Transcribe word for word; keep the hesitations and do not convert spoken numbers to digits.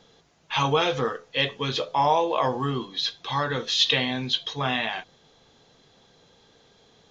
However, it was all a ruse, part of Stan's plan.